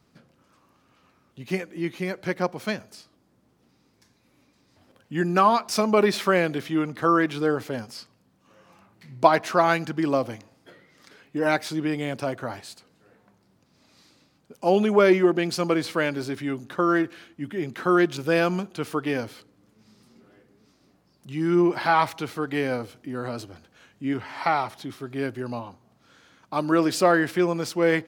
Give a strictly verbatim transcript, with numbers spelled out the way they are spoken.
You can't, you can't pick up offense. You're not somebody's friend if you encourage their offense by trying to be loving. You're actually being anti-Christ. The only way you are being somebody's friend is if you encourage, you encourage them to forgive. You have to forgive your husband. You have to forgive your mom. I'm really sorry you're feeling this way.